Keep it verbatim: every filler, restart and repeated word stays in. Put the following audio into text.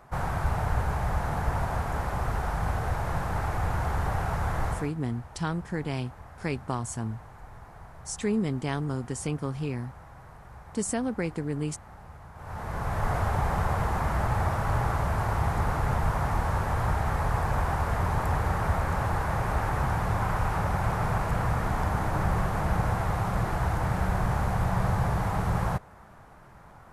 Friedman, Tom Curday, Craig Balsam. Stream and download the single here. To celebrate the release.